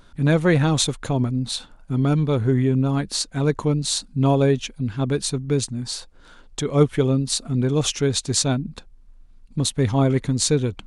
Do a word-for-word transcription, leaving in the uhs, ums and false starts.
In every House of Commons, a member who unites eloquence, knowledge, and habits of business to opulence and illustrious descent must be highly considered.